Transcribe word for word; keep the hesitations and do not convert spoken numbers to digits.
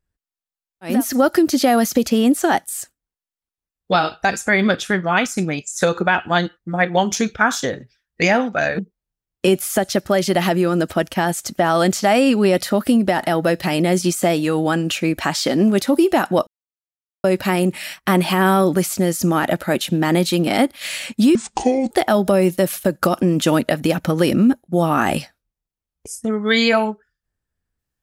Welcome to J O S P T Insights. Well, thanks very much for inviting me to talk about my, my one true passion, the elbow. It's such a pleasure to have you on the podcast, Val. And today we are talking about elbow pain, as you say, your one true passion. We're talking about what elbow pain and how listeners might approach managing it. You've called the elbow the forgotten joint of the upper limb. Why? It's the real